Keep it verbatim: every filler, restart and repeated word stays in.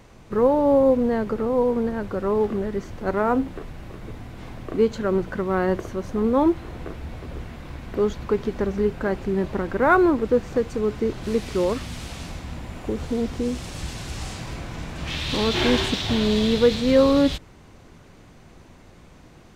Огромный, огромный, огромный ресторан. Вечером открывается в основном. Тоже какие-то развлекательные программы. Вот это, кстати, вот и ликер вкусненький. Вот, видите, пиво делают.